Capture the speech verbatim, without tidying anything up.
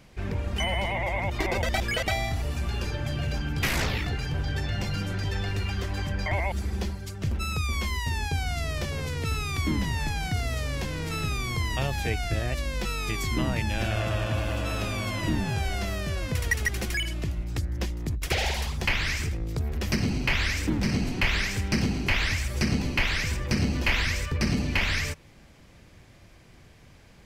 I'll take that. It's mine now.